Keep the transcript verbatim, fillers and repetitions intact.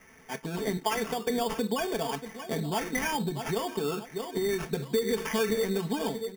and find something else to blame it on. And right now, the Joker is the biggest target in the room.